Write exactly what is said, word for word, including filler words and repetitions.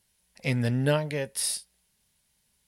And the Nuggets